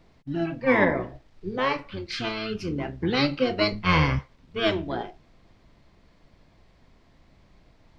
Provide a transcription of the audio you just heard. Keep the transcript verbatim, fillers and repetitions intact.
Little girl, life can change in the blink of an eye. Then what?